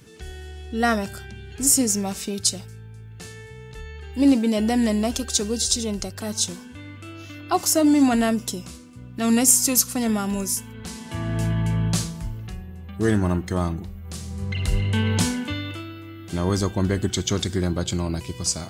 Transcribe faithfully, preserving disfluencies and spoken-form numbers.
Lamek, this is my future. Mimi ni binadamu na ninaweza kuchagua chochote nitakacho. Au kwa sababu mimi mwanamke na unahisi siwezi kufanya maamuzi. Wewe ni mwanamke wangu. Naweza kuambia kitu chochote kile ambacho naona kiko sawa.